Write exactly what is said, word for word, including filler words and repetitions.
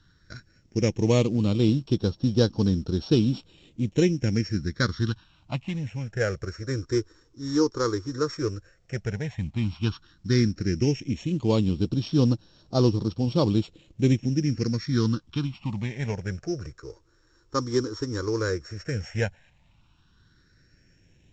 por aprobar una ley que castiga con entre seis y treinta meses de cárcel a quien insulte al presidente y otra legislación que prevé sentencias de entre dos y cinco años de prisión a los responsables de difundir información que disturbe el orden público. También señaló la existencia